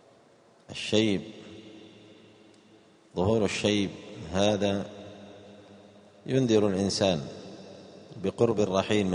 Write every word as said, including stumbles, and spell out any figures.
الشيب، ظهور الشيب هذا ينذر الإنسان بقرب الرحيل